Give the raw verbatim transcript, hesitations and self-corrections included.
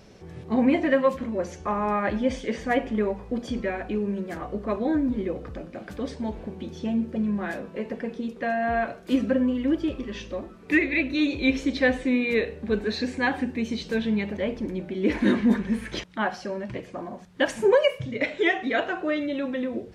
А у меня тогда вопрос, а если сайт лег у тебя и у меня, у кого он не лег тогда? Кто смог купить? Я не понимаю. Это какие-то избранные люди или что? Ты прикинь, их сейчас и вот за шестнадцать тысяч тоже нет. Дайте мне билет на Måneskin. А, все, он опять сломался. Да в смысле? Я, я такое не люблю.